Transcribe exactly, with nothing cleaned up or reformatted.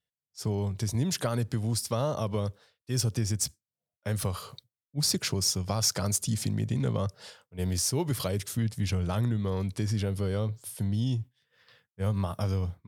so, das nimmst du gar nicht bewusst wahr, aber das hat das jetzt einfach rausgeschossen, was ganz tief in mir drin war. Und ich habe mich so befreit gefühlt wie schon lange nicht mehr. Und das ist einfach, ja, für mich, ja, also